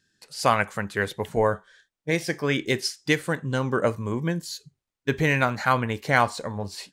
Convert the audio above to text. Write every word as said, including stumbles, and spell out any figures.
Sonic Frontiers before. Basically, it's different number of movements depending on how many chaos emeralds